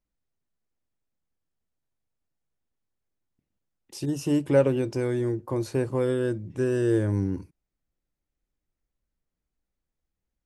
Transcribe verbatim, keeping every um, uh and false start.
Sí, sí, claro, yo te doy un consejo de, de, mm,